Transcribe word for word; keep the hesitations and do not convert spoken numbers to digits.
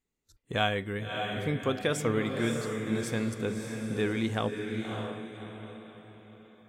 Yeah, I agree. I think podcasts are really good in the sense that they really help